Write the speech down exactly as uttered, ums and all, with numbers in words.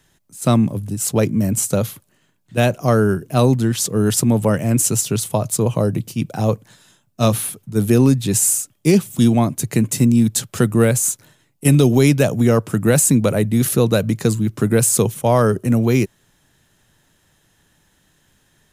some of this white man stuff that our elders or some of our ancestors fought so hard to keep out of the villages if we want to continue to progress in the way that we are progressing. But I do feel that because we've progressed so far, in a way,